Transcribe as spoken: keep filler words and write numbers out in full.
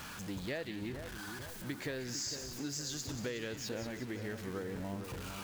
the Yeti, because this is just a beta, so I'm not gonna be here for very long.